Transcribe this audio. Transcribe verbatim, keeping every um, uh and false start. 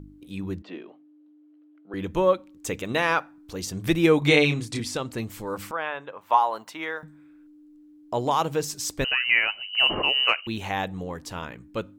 you would do. Read a book, take a nap, play some video games, do something for a friend, volunteer. A lot of us spent we had more time, but